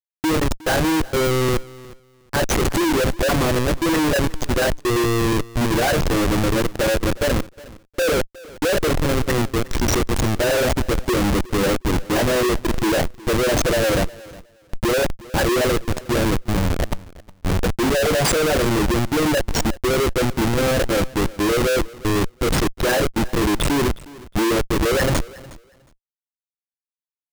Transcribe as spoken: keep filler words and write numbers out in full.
tan eh, accesibles, digamos, no tienen la necesidad de mudarse o de mover para otra forma. Pero yo personalmente, si se presentara la situación de que el plano de electricidad pudiera ser ahora, yo haría la cuestión de ir a una zona donde yo entienda que si quiero continuar o que quiero eh, cosechar y producir lo que voy a